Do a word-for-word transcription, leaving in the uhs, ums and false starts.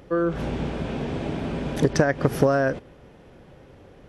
Attack a flat.